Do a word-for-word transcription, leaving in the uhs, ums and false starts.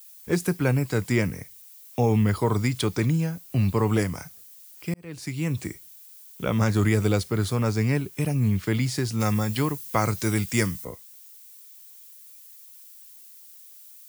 Este planeta tiene, o mejor dicho, tenía un problema, que era el siguiente. La mayoría de las personas en él eran infelices la mayor parte del tiempo.